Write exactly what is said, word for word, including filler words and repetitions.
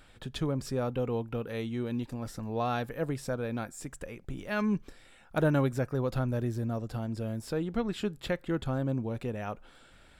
to two m c r dot org dot a u and you can listen live every Saturday night, six to eight p.m. I don't know exactly what time that is in other time zones, so you probably should check your time and work it out.